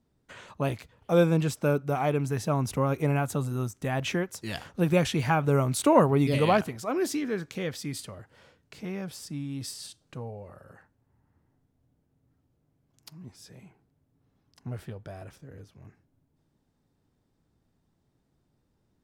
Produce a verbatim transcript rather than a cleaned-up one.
Like, other than just the, the items they sell in store, like In-N-Out sells those dad shirts. Yeah. Like, they actually have their own store where you yeah, can go yeah. buy things. So I'm going to see if there's a K F C store. K F C store. Let me see. I'm going to feel bad if there is one.